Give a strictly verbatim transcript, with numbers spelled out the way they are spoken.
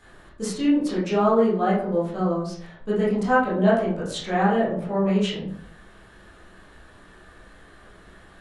The students are jolly, likable fellows, but they can talk of nothing but strata and formation.